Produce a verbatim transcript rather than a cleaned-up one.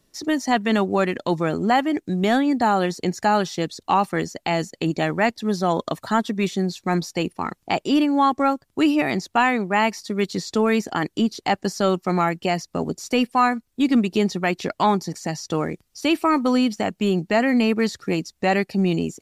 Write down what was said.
Participants have been awarded over eleven million dollars in scholarships offers as a direct result of contributions from State Farm. At Eating While Broke, we hear inspiring rags to riches stories on each episode from our guests, but with State Farm, you can begin to write your own success story. State Farm believes that being better neighbors creates better communities,